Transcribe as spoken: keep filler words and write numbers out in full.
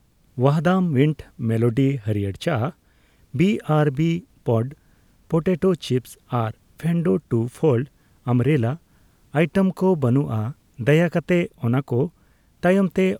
ᱣᱟᱦᱫᱟᱢ mint melody ᱦᱟᱲᱭᱟᱹᱨ ᱪᱟ, ᱵᱤᱟᱨᱵᱤ ᱯᱚᱯᱰ potato chips ᱟᱨ Fendo two fold umbrella item ᱠᱚ ᱵᱟᱹᱱᱩᱜᱼᱟ, ᱫᱟᱭᱟ ᱠᱟᱛᱮ ᱚᱱᱟᱠᱚ ᱛᱟᱭᱚᱢᱛᱮ